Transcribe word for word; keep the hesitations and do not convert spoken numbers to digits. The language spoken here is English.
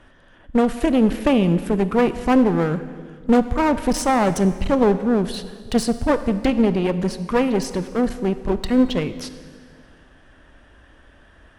No fitting fane for the great thunderer, no proud facades and pillared roofs to support the dignity of this greatest of earthly potentates.